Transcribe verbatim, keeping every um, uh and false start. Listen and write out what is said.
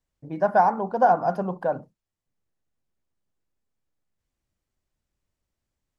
بيدافع عنه كده، قام قتله الكلب.